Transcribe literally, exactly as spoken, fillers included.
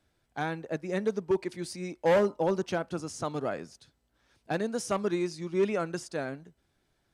And at the end of the book, if you see, all, all the chapters are summarized. And in the summaries, you really understand